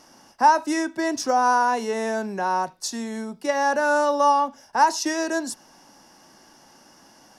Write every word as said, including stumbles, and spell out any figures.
Have you been trying not to get along? I shouldn't